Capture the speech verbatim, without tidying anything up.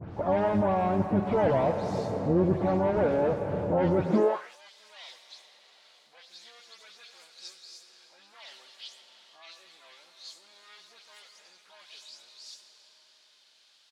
Our mind controls us, we become aware of the thought.